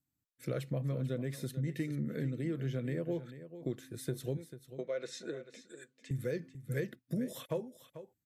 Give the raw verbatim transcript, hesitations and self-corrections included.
Vielleicht machen wir unser nächstes Meeting in Rio de Janeiro. Gut, ist jetzt rum. Wobei das äh, die Welt, Weltbuchhauch